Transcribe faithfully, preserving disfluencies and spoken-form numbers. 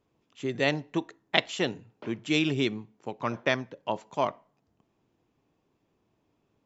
She then took action to jail him for contempt of court.